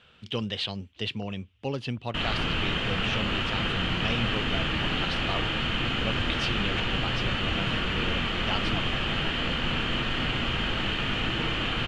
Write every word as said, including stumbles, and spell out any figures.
done this on this morning Bulletin podcast, as we've done so many times on the main program podcast about whether Coutinho's coming back to Liverpool. I don't think that's not